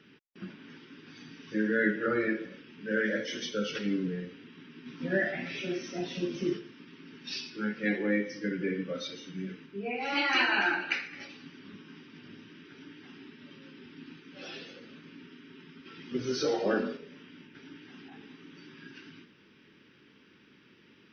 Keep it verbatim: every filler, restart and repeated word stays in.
They're very brilliant, very extra special human being. You're extra special too. And I can't wait to go to Dave and Buster's with you. Yeah! This is so hard.